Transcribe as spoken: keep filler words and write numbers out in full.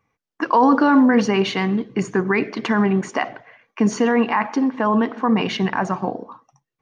The oligomerization is the rate-determining step, considering actin filament formation as a whole.